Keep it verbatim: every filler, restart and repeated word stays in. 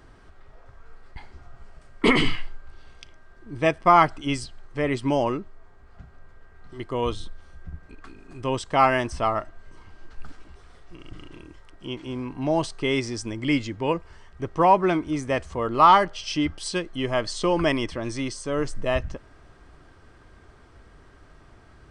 That part is very small because those currents are in, in most cases negligible. The problem is that for large chips you have so many transistors that